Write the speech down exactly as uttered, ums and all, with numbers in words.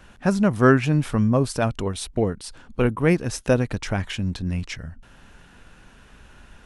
has an aversion from most outdoor sports, but a great aesthetic attraction to nature.